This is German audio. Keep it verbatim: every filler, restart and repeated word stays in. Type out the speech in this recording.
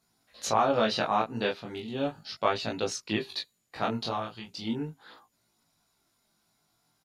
Zahlreiche Arten der Familie speichern das Gift Cantharidin